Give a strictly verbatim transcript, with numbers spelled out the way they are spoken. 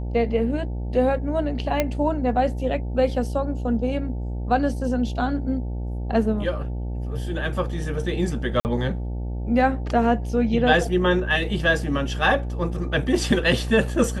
Der, der, hört, der hört nur einen kleinen Ton, der weiß direkt, welcher Song von wem, wann ist das entstanden. Also, ja, das sind einfach diese, was die Inselbegabungen. Ja, da hat so jeder... Ich weiß, wie man, ich weiß, wie man schreibt und ein bisschen rechnet, das